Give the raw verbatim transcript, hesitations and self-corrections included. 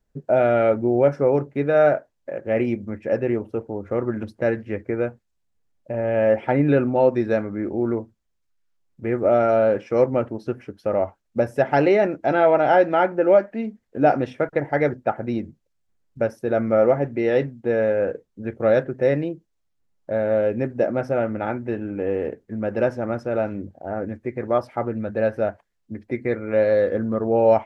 آه جواه شعور كده غريب، مش قادر يوصفه، شعور بالنوستالجيا كده. آه حنين للماضي زي ما بيقولوا. بيبقى شعور ما توصفش بصراحة. بس حاليا انا وانا قاعد معاك دلوقتي لا مش فاكر حاجة بالتحديد. بس لما الواحد بيعيد آه، ذكرياته تاني، آه، نبدأ مثلا من عند ال- المدرسة مثلا، آه، نفتكر بقى أصحاب المدرسة، نفتكر آه، المروح.